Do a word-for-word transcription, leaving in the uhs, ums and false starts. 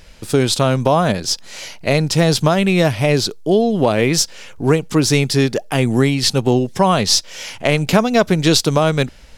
first home buyers. And Tasmania has always represented a reasonable price. And coming up in just a moment,